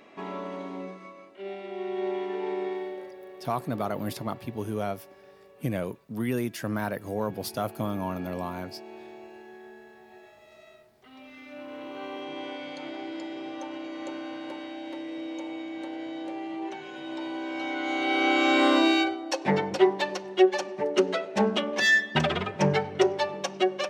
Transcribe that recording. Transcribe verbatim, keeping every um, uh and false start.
Talking about it when we're talking about people who have, you know, really traumatic, horrible stuff going on in their lives.